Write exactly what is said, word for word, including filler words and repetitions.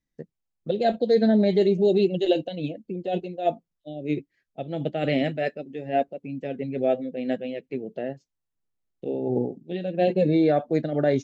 बल्कि आपको तो इतना मेजर इशू अभी मुझे लगता नहीं है, तीन चार दिन का आप अभी अपना बता रहे हैं, बैकअप जो है आपका तीन चार दिन के बाद में कहीं ना कहीं एक्टिव होता है, तो मुझे लग रहा है कि अभी आपको इतना बड़ा